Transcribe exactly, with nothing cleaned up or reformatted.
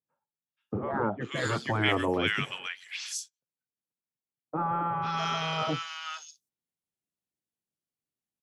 Yeah. Your favorite player, your favorite on, the player on the Lakers? Uh,